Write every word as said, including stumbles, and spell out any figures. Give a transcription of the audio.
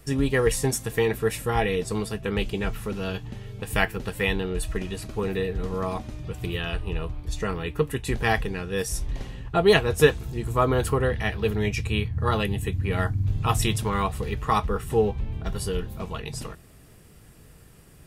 busy week ever since the Fan First Friday. It's almost like they're making up for the the fact that the fandom was pretty disappointed in overall with the uh, you know, Strongly Ecliptor two pack and now this. Uh, but yeah, that's it. You can follow me on Twitter at LivingRangerKey or at LightningFigPR. I'll see you tomorrow for a proper full episode of Lightning Storm.